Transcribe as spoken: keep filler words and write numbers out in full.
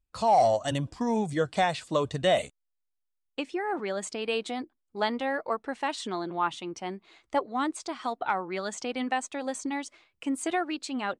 Call and improve your cash flow today. If you're a real estate agent, lender, or professional in Washington that wants to help our real estate investor listeners, consider reaching out